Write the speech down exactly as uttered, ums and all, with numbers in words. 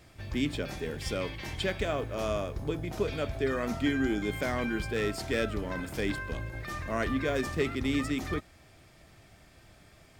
beach up there. So check out, uh, we'll be putting up there on Guru the Founders Day schedule on the Facebook. All right, you guys take it easy. Quick